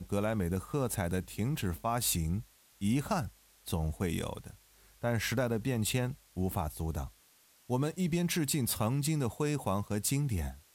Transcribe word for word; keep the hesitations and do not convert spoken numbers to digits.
格莱美的喝彩的停止发行，遗憾总会有的，但时代的变迁无法阻挡。我们一边致敬曾经的辉煌和经典，